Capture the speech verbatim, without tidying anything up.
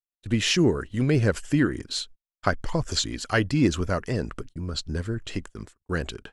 To be sure, you may have theories, hypotheses, ideas without end, but you must never take them for granted.